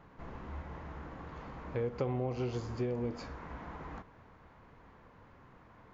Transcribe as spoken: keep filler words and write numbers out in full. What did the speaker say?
это можешь сделать